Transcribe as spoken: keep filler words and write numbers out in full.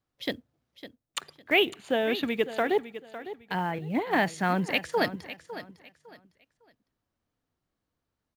Great. So Great. should we get so started? Should we get started? Uh, yeah, sounds yeah, excellent. Sounds excellent. Excellent.